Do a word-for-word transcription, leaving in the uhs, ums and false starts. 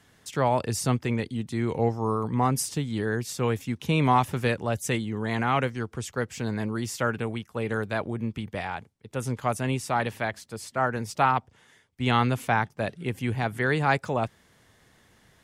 Cholesterol is something that you do over months to years. So if you came off of it, let's say you ran out of your prescription and then restarted a week later, that wouldn't be bad. It doesn't cause any side effects to start and stop beyond the fact that if you have very high cholesterol,